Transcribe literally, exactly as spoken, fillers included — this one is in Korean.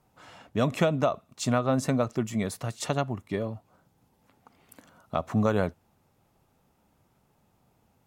명쾌한 답, 지나간 생각들 중에서 다시 찾아볼게요. 아, 분갈이 할